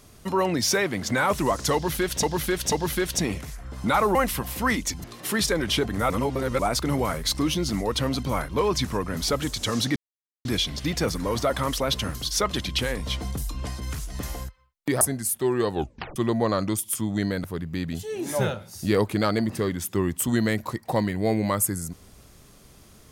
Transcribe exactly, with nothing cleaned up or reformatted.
Member-only savings now through October fifth, October fifth, October fifteenth. Not a join for free. To free standard shipping, not on Alaska and Hawaii. Exclusions and more terms apply. Loyalty program subject to terms and conditions. Details at Lowe's.com slash terms. Subject to change. You have seen the story of Solomon and those two women for the baby. Jesus. Yeah, okay, now let me tell you the story. Two women come in. One woman says,